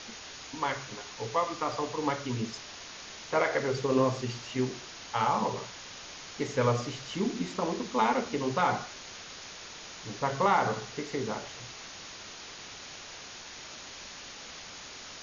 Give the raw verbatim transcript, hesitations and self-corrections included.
máquina, ou qual a habilitação para o maquinista? Será que a pessoa não assistiu a aula? Porque se ela assistiu, isso está muito claro aqui, não está? Não está claro? O que vocês acham?